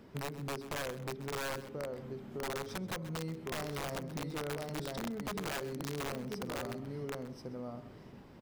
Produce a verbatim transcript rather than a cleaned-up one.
This this production company Fine Line features distributed by New Line Cinema.